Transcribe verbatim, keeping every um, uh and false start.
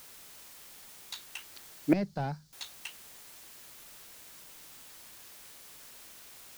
Meta